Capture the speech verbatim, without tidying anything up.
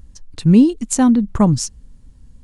To me, it sounded promising.